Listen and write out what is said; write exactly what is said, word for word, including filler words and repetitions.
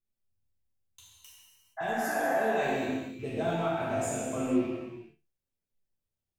An sa ƙwallaye da dama a gasar ƙwallo.